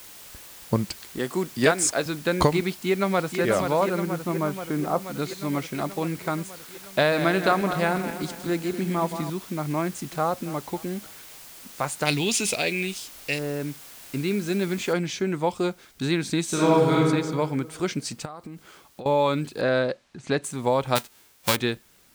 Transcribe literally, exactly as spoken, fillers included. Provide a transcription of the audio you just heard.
Und ja gut, dann, also dann gebe ich dir nochmal das letzte ja. Wort, damit du es nochmal schön, ab, noch schön abrunden kannst. Äh, meine Damen und Herren, ich begebe mich mal auf die Suche nach neuen Zitaten, mal gucken, was da los ist eigentlich. Ähm, in dem Sinne wünsche ich euch eine schöne Woche. Wir sehen uns nächste Woche, hören uns nächste Woche mit frischen Zitaten. Und äh, das letzte Wort hat heute